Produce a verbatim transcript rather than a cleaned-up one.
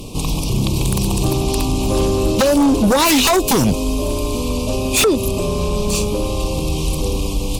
Then why help him?